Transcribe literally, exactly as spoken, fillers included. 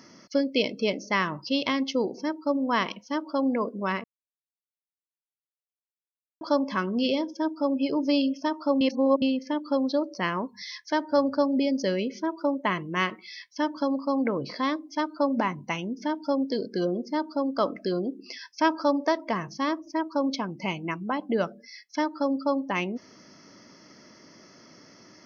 Phương tiện thiện xảo khi an trụ pháp không ngoại, pháp không nội ngoại. Không thắng nghĩa, pháp không hữu vi, pháp không vô vi, pháp không rốt ráo, pháp không không biên giới, pháp không tản mạn, pháp không không đổi khác, pháp không bản tánh, pháp không tự tướng, pháp không cộng tướng, pháp không tất cả pháp, pháp không chẳng thể nắm bắt được, pháp không không tánh.